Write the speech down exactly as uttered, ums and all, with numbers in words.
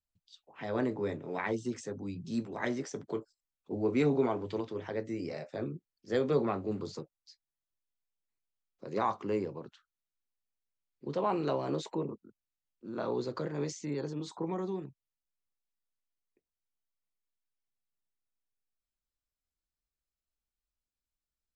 حيوان اجوان، هو عايز يكسب ويجيب وعايز يكسب كل. هو بيهجم على البطولات والحاجات دي يعني، فاهم؟ زي ما بيهجم على الجون بالظبط. فدي عقليه برضه. وطبعا لو هنذكر، لو ذكرنا ميسي لازم نذكر مارادونا.